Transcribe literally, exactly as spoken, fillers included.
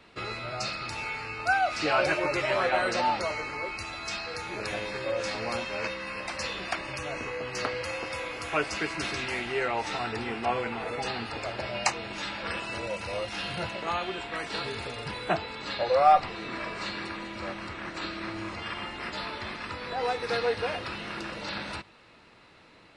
Yeah, I have to get my other one. Post Christmas and New Year, I'll find a new low in my form. No, I would have sprayed something. Hold her up. How late did they leave that?